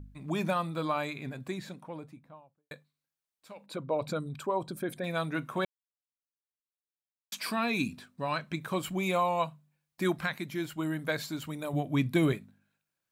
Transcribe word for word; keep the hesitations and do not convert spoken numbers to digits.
with underlay in a decent quality carpet, top to bottom, twelve to fifteen hundred quid. Trade, right? Because we are deal packagers, we're investors, we know what we're doing.